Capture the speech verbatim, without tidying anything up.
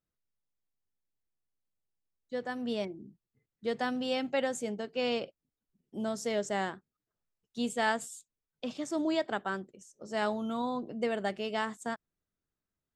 Yo también, yo también, pero siento que, no sé, o sea, quizás es que son muy atrapantes, o sea, uno de verdad que gasta.